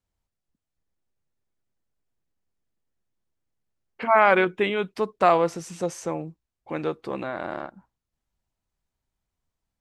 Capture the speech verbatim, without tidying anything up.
Cara, eu tenho total essa sensação quando eu tô na.